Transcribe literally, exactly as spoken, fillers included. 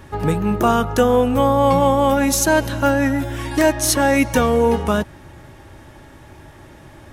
明白到愛失去，一切都不